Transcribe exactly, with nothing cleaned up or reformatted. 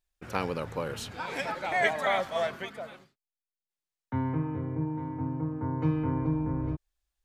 time with our players. Big time. All right, big time.